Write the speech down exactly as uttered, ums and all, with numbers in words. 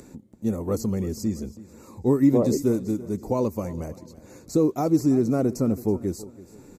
you know, WrestleMania season, or even right. just the, the, the qualifying matches. So obviously there's not a ton of focus.